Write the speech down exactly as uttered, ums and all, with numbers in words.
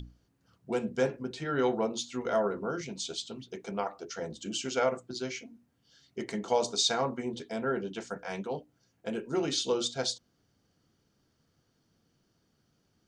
When bent material runs through our immersion systems, it can knock the transducers out of position, it can cause the sound beam to enter at a different angle, and it really slows testing.